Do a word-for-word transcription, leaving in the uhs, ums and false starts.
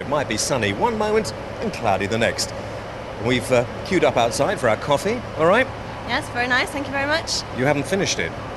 It might be sunny one moment and cloudy the next. We've uh, queued up outside for our coffee, all right? Yes, very nice, thank you very much. You haven't finished it?